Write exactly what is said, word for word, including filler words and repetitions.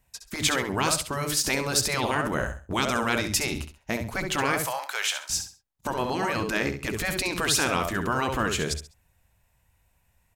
featuring rust-proof stainless steel hardware, weather-ready teak, and quick-dry foam cushions. For Memorial Day, get fifteen percent off your Burrow purchase